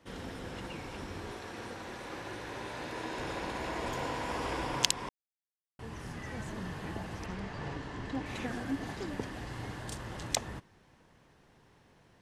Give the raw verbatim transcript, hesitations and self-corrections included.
Don't turn.